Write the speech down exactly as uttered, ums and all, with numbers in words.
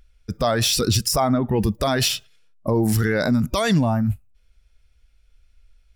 details, er staan ook wel details over uh, en een timeline.